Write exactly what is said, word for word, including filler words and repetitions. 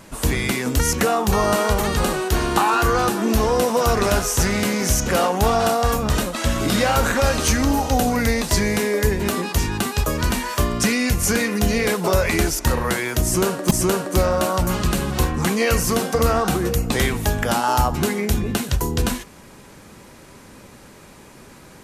финского, а родного российского. Я хочу улететь птицей в небо и скрыться там. Мне с утра бы ты в Кабы